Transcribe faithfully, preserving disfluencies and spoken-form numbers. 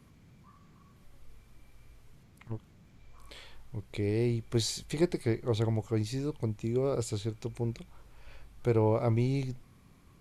Ok, pues fíjate que, o sea, como coincido contigo hasta cierto punto, pero a mí